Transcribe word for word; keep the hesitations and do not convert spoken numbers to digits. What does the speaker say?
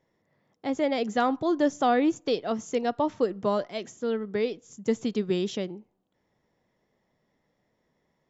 As an example, the sorry state of Singapore football exacerbates the situation